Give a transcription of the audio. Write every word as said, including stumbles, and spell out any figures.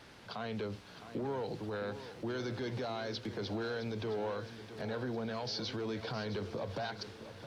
kind of world where we're the good guys because we're in the door and everyone else is really kind of a back